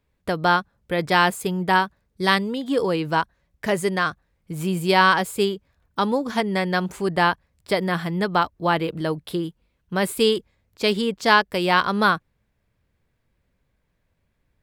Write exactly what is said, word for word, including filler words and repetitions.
ꯇꯕ ꯄ꯭ꯔꯖꯥꯁꯤꯡꯗ ꯂꯥꯟꯃꯤꯒꯤ ꯑꯣꯏꯕ ꯈꯖꯅꯥ ꯖꯤꯖ꯭ꯌꯥ ꯑꯁꯤ ꯑꯃꯨꯛ ꯍꯟꯅ ꯅꯝꯐꯨꯗ ꯆꯠꯅꯍꯟꯅꯕ ꯋꯥꯔꯦꯞ ꯂꯧꯈꯤ, ꯃꯁꯤ ꯆꯍꯤꯆꯥ ꯀꯌꯥ ꯑꯃ